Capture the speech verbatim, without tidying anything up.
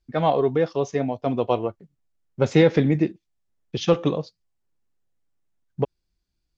جامعة أوروبية خلاص هي معتمدة بره كده. بس هي في الميدل، في الشرق الأوسط.